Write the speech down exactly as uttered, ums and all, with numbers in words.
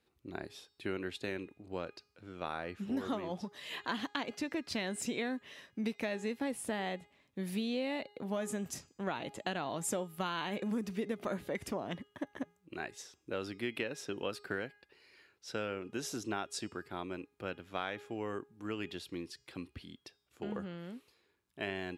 Nice. Do you understand what vie for no, means? No, I, I took a chance here because if I said vie wasn't right at all, so vie would be the perfect one. Nice. That was a good guess. It was correct. So this is not super common, but vie for really just means compete for. Mm-hmm. And